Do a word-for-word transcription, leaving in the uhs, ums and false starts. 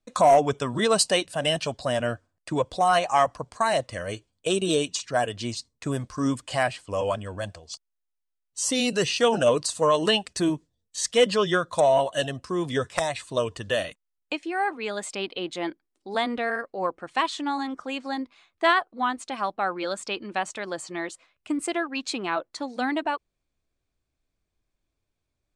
call with the Real Estate Financial Planner to apply our proprietary eighty-eight strategies to improve cash flow on your rentals. See the show notes for a link to schedule your call and improve your cash flow today. If you're a real estate agent, lender, or professional in Cleveland that wants to help our real estate investor listeners, consider reaching out to learn about